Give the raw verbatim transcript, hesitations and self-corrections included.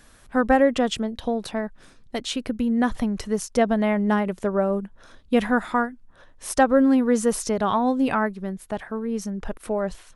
Her better judgment told her that she could be nothing to this debonair knight of the road, yet her heart stubbornly resisted all the arguments that her reason put forth.